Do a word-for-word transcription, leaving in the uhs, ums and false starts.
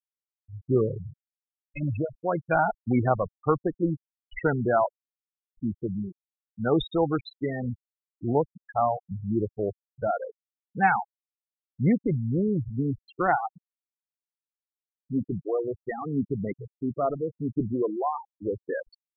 good. And just like that, we have a perfectly trimmed out piece of meat. No silver skin. Look how beautiful that is. Now, you could use these scraps. You could boil this down. You could make a soup out of this. You could do a lot with this.